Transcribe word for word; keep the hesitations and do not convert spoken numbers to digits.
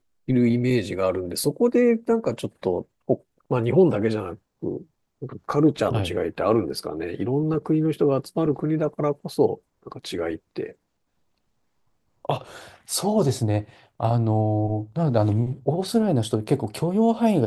いるイメージがあるんで、そこでなんかちょっと、ほまあ日本だけじゃなく、なんかカルチャーのはい。違いってあるんですかね。いろんな国の人が集まる国だからこそ、なんか違いって。あ、そうですね。あの、なので、あの、オーストラリアの人結構許容範囲が